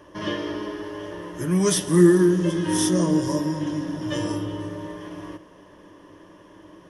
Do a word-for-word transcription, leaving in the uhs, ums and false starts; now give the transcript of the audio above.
and whispers of sorrow.